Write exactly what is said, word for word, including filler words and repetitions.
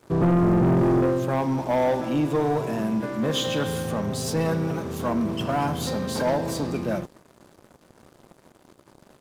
from all evil and mischief, from sin, from the traps and assaults of the devil.